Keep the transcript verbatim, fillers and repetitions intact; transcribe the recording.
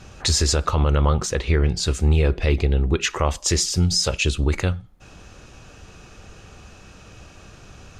Practices are common amongst adherents of neo-pagan and witchcraft systems such as Wicca.